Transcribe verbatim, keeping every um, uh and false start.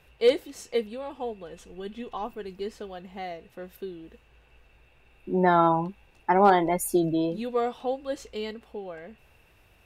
If if you were homeless, would you offer to give someone head for food? No. I don't want an S T D. You were homeless and poor.